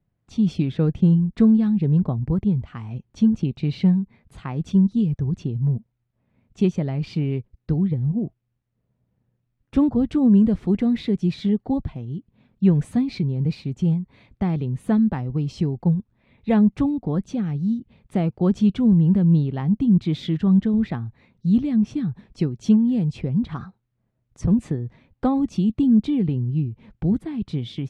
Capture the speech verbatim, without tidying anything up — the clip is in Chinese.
继续收听中央人民广播电台经济之声财经夜读节目，接下来是读人物。中国著名的服装设计师郭培用三十年的时间，带领三百位绣工，让中国嫁衣在国际著名的米兰定制时装周上一亮相就惊艳全场。从此，高级定制领域不再只是